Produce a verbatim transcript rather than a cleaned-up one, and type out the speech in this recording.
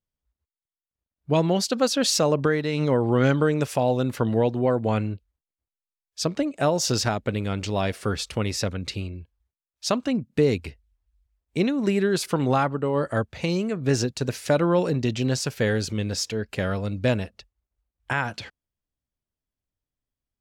While most of us are celebrating or remembering the fallen from World War One, something else is happening on July first, twenty seventeen. Something big. Innu leaders from Labrador are paying a visit to the Federal Indigenous Affairs Minister Carolyn Bennett at